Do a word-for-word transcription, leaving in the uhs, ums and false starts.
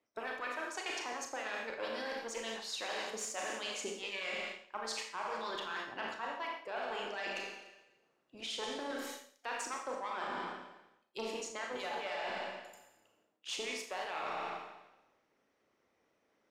But her boyfriend was like a tennis player who only like was in Australia for seven weeks a year and was traveling all the time. And I'm kind of like, girly, like, you shouldn't have, that's not the one. If he's never yeah. here, choose better.